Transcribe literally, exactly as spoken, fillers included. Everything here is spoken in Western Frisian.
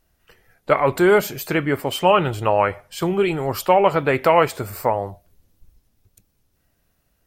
De auteurs stribje folsleinens nei, sûnder yn oarstallige details te ferfallen.